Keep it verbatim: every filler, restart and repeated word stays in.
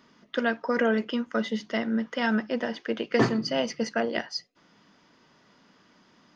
Tuleb korralik infosüsteem, me teame edaspidi, kes on sees, kes väljas.